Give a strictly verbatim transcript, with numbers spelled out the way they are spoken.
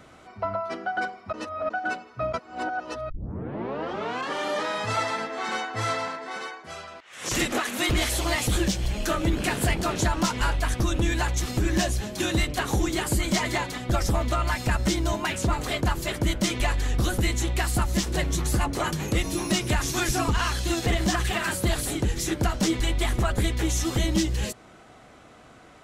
J'ai pas revenir sur l'instru comme une quatre cinquante Yamaha. T'as reconnu la turbuleuse de l'état rouillard, c'est Yaya. Quand je rentre dans la cabine au mic, m'apprête à faire des dégâts. Grosse dédicace à faire plein de jux rabat et tous mes gars. J'veux genre art de Bernard car à cette heure-ci j'suis tapis des terres, pas de répit jour et nuit.